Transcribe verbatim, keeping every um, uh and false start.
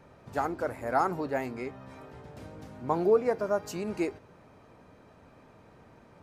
जानकर हैरान हो जाएंगे। मंगोलिया तथा चीन के